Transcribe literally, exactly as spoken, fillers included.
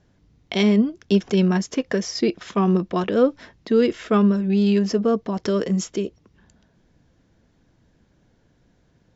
and if they must take a swig from a bottle do it from a reusable bottle instead